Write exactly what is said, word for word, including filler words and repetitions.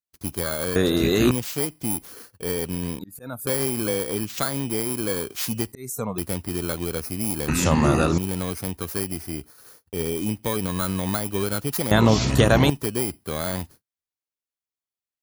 Eh, in effetti ehm, il Fianna Fáil e il Fine Gael si detestano dai tempi della guerra civile, insomma dal millenovecentosedici eh, in poi non hanno mai governato insieme, hanno chiaramente detto eh,